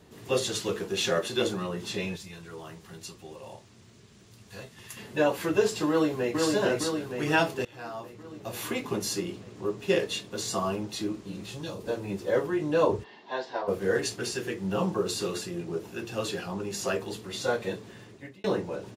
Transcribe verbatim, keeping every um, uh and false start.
let's just look at the sharps. It doesn't really change the underlying principle at all. Okay? Now, for this to really make really sense, really make we have to have a frequency or pitch assigned to each note. That means every note has to have a very specific number associated with it that tells you how many cycles per second you're dealing with.